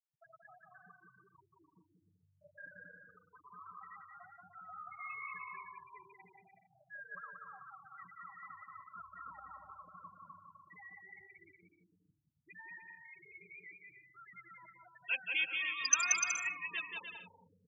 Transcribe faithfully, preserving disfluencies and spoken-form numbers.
Let's keep it united.